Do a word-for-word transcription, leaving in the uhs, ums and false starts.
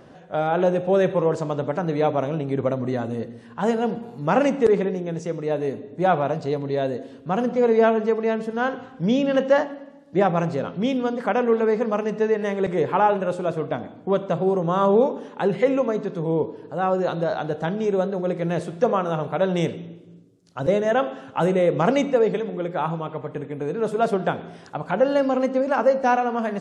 அல்லது போதைப் பொருளோடு சம்பந்தப்பட்ட அந்த வியாபாரங்கள் நீங்கள் ஈடுபட முடியாது. அதே நேரம் மரணித்தவைகளை நீங்கள் என்ன செய்ய முடியாது, வியாபாரம் செய்ய முடியாது. மரணித்தவைகளை வியாபாரம் செய்ய முடியாதுன்னு சொன்னால் மீன் இனத்தை வியாபாரம் செய்யலாம். மீன் வந்து கடல் உள்ளவைகள் மரணித்தது என்ன எங்களுக்கு ஹலால் என்று ரசூலுல்லாஹ் சொல்லிட்டாங்க. ஹுவத்தஹூரு மாஹு அல் ஹில்லு மைத்தத்துஹு, அதாவது அந்த அந்த தண்ணீர் வந்து உங்களுக்கு என்ன சுத்தமானதாகும், கடல் நீர். அதே நேரம் அதிலே மரணித்தவைகளும் உங்களுக்கு ஆகமாக்கப்பட்டிருக்கின்றது ரசூலுல்லாஹ் சொல்லிட்டாங்க. அப்ப கடல்ல மரணித்தவைகள் அதை தாராளமாக